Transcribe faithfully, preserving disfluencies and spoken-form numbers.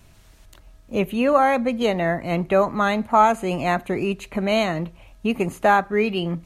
If you are a beginner and don't mind pausing after each command, you can stop reading